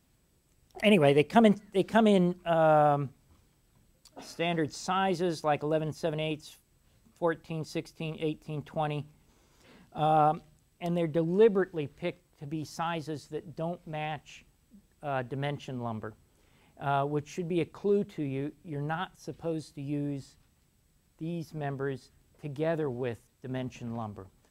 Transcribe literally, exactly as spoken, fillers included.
anyway, they come in, they come in um, standard sizes like eleven and seven eighths, fourteen, sixteen, eighteen, twenty. Um, and they're deliberately picked to be sizes that don't match uh, dimension lumber, uh, which should be a clue to you. You're not supposed to use these members together with dimension lumber.